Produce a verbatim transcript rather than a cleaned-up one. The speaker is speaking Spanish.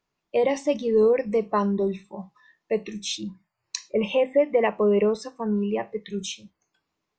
Era seguidor de Pandolfo Petrucci, el jefe de la poderosa familia Petrucci.